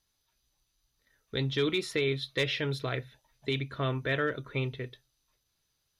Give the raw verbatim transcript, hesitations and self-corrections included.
When Jody saves Desham's life, they become better acquainted.